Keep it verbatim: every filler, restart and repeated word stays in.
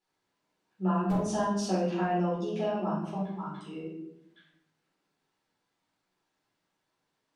馬鞍山瑞泰路依家橫風橫雨